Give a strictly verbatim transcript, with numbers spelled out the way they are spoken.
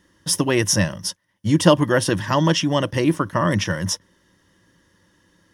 That's the way it sounds. You tell Progressive how much you want to pay for car insurance,